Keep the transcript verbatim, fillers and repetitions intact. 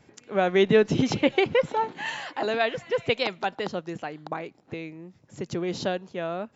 Well, radio D Js. I love it. I just just taking advantage of this like mic thing situation here.